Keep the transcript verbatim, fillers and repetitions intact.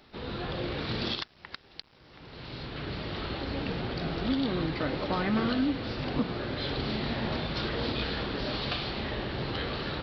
I'm trying to climb on.